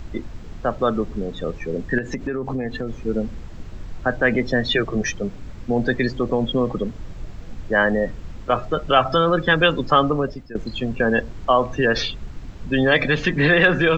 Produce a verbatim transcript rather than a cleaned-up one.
kitaplar da okumaya çalışıyorum. Klasikleri okumaya çalışıyorum. Hatta geçen şey okumuştum. Monte Cristo Kontu'nu okudum. Yani raftan, raftan alırken biraz utandım açıkçası. Çünkü hani altı yaş dünya klasikleri yazıyor.